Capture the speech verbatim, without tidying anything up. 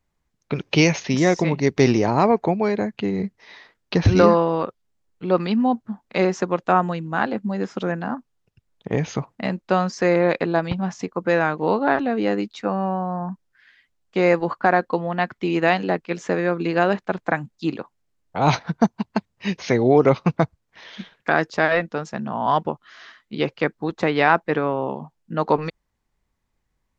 ¿Qué hacía? ¿Como Sí. que peleaba? ¿Cómo era? ¿Qué, qué hacía? Lo, lo mismo, po, eh, se portaba muy mal, es muy desordenado. Eso. Entonces, la misma psicopedagoga le había dicho que buscara como una actividad en la que él se ve obligado a estar tranquilo. Ah, seguro. ¿Cachai? Entonces, no, pues, y es que pucha ya, pero no conmigo.